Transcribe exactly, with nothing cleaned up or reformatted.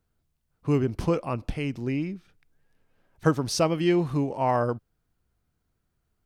who have been put on paid leave. I've heard from some of you who are